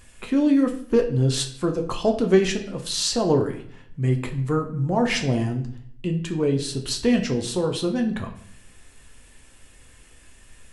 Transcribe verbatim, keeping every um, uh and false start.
Peculiar fitness for the cultivation of celery may convert marshland into a substantial source of income.